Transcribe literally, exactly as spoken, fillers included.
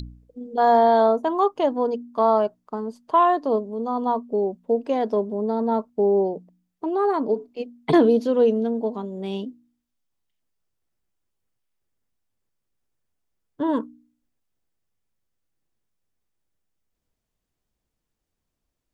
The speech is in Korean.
근데 생각해보니까 약간 스타일도 무난하고, 보기에도 무난하고, 편안한 옷 입- 위주로 입는 것 같네. 응,